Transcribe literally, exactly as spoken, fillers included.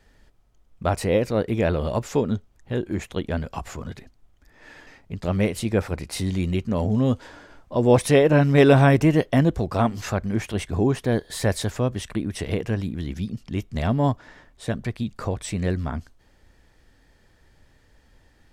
Var teatret ikke allerede opfundet, havde østrigerne opfundet det. En dramatiker fra det tidlige nittende århundrede, og vores teateranmelder har i dette andet program fra den østrigske hovedstad sat sig for at beskrive teaterlivet i Wien lidt nærmere, samt at give et kort signalement.